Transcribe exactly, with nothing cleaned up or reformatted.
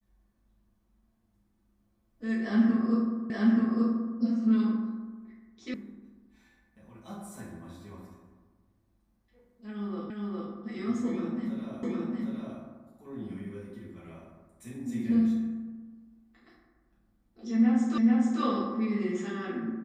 う、あの、うあの、うその、き、や俺暑さにマジで弱くて、なるほど、なるほど。弱そうだね。冬だったら冬だったら心に余裕ができるから全然イライラしない。じゃあ夏と、夏と冬で差があるの？